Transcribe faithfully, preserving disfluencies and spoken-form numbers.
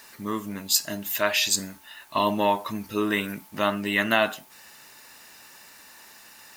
movements and fascism are more compelling than the anatomy.